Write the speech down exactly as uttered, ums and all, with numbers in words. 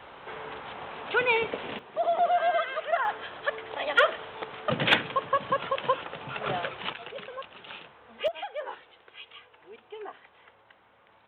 Johnny! Sayang. Hopp, hopp, hopp, hopp, hopp. Ja. Gut gemacht. Gut gemacht.